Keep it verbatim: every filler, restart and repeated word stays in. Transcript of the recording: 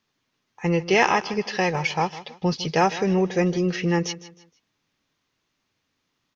Eine derartige Trägerschaft muss die dafür notwendigen finanziellen